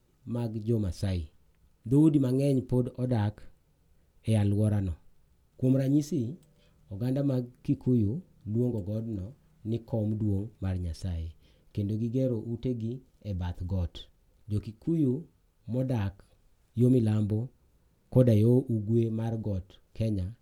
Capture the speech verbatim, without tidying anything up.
mag jo Masai. Dhoudi mang'eny pod odak e alworano. Kuom ranyisi, oganda mag Kikuyu luongo godno ni kom duong' mar Nyasaye, kendo gigero utegi e bath got. Jo Kikuyu modak yo milambo koda yo ugwe mar got Kenya